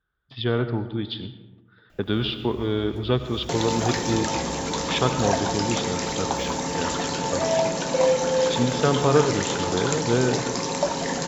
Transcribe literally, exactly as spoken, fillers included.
ticaret olduğu için ve dövüş spor, e, uzak doğu sporlarının hep bir kuşak muhabbeti olduğu için arkadaşlar kuşak. Yani. Şimdi sen para veriyorsun oraya ve